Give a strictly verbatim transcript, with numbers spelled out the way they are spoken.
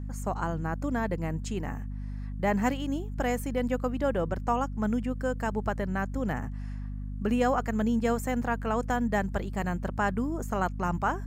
soal Natuna dengan Cina. Dan hari ini Presiden Joko Widodo bertolak menuju ke Kabupaten Natuna. Beliau akan meninjau sentra kelautan dan perikanan terpadu Selat Lampa